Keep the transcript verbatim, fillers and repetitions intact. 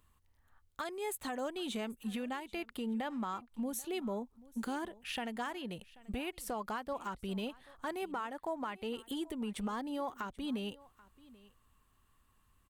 અન્ય સ્થળોની જેમ યુનાઇટેડ કિંગડમમાં મુસ્લિમો ઘર શણગારીને, ભેટ સોગાદો આપીને અને બાળકો માટે ઈદ મિજબાનીઓ આપીને